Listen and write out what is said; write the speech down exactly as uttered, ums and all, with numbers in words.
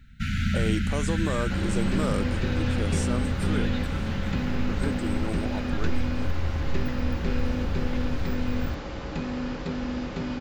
A puzzle mug is a mug which has some trick preventing normal operation.